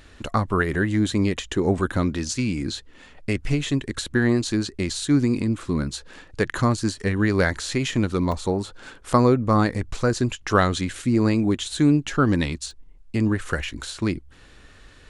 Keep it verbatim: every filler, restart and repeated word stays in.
operator using it to overcome disease, a patient experiences a soothing influence that causes a relaxation of the muscles, followed by a pleasant, drowsy feeling which soon terminates in refreshing sleep.